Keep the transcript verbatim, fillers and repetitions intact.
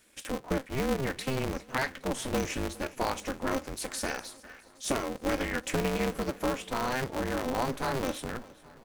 to equip you and your team with practical solutions that foster growth and success. So, whether you're tuning in for the first time or you're a long-time listener,